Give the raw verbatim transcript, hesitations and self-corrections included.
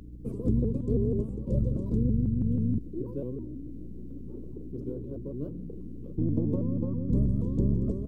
Was there a cap on that?